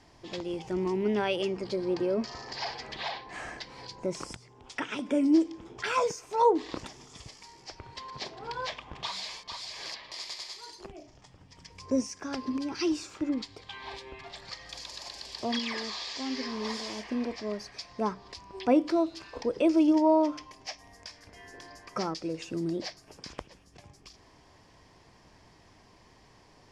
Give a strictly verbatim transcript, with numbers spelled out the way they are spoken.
I believe the moment I ended the video, this guy gave me ice float. This guy gave me ice fruit. Um, I can't remember. I think it was, yeah, Biker, whoever you are. God bless you, mate.